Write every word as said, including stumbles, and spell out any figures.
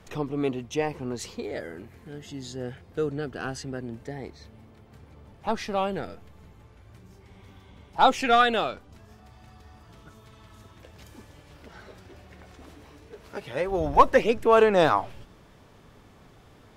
complimented Jack on his hair, and now she's uh, building up to ask him about a date. How should I know? How should I know? Okay, well, what the heck do I do now?